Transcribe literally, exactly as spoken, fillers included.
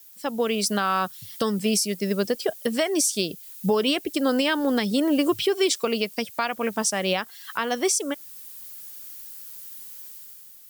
θα μπορείς να τον δεις ή οτιδήποτε τέτοιο. Δεν ισχύει. Μπορεί η επικοινωνία μου να γίνει λίγο πιο δύσκολη γιατί θα έχει πάρα πολύ φασαρία, αλλά δεν σημαίνει